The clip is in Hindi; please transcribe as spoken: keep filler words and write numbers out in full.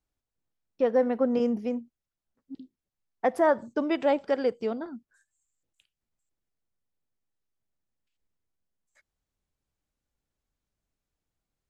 कि अगर मेरे को नींद भी। अच्छा, तुम भी ड्राइव कर लेती हो ना?